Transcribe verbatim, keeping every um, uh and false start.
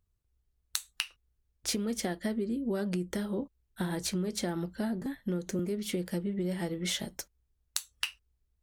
kimwe kya kabiri wagiitaho aha kimwe kya mukaaga nootunga ebicweka bibiri ahari bishatu.